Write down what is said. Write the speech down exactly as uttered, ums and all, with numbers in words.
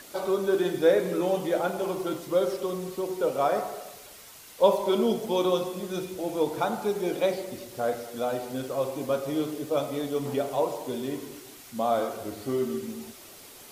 Stunde denselben Lohn wie andere für zwölf Stunden Schufterei? Oft genug wurde uns dieses provokante Gerechtigkeitsgleichnis aus dem Matthäus-Evangelium hier ausgelegt, mal beschönigend,